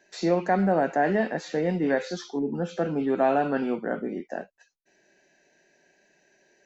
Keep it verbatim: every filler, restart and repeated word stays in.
Si al camp de batalla es feien diverses columnes per millorar la maniobrabilitat.